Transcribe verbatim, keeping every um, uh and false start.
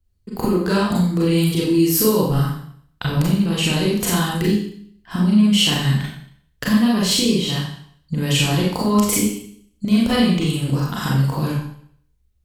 Kuruga omu burengye bw'eizooba abamwe nibajwara ebitambi hamwe n'emishanana kandi abashaija nibajwara ekooti n'empare ndaingwa aha mikoro.